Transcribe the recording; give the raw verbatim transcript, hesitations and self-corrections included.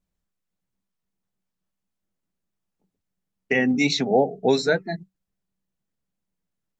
Kendi işim o. O zaten